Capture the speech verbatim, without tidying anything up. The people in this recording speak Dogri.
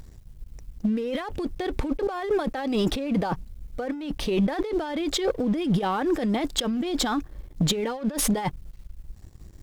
मेरा पुत्तर फुटबाल मता नेईं खेढदा, पर में खेढा दे बारे च उ'दे ज्ञान कन्नै चंभे च आं जेह्ड़ा ओह् दसदा ऐ।